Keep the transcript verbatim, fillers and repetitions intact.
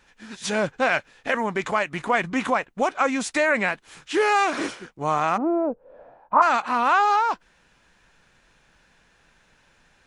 Sir, uh, everyone be quiet, be quiet, be quiet. What are you staring at? What? Ah, ah.